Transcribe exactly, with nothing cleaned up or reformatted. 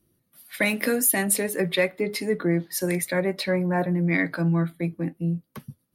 Franco's censors objected to the group, so they started touring Latin America more frequently.